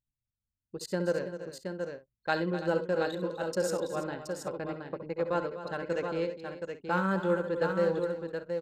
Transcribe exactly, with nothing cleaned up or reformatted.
उसके अंदर उसके अंदर काली मिर्च डालकर उसको अच्छा सा उबालना है। अच्छा सा पकाने पकने के बाद छान कर रखिए। कहाँ जोड़ पे दर्द है, जोड़ पे दर्द है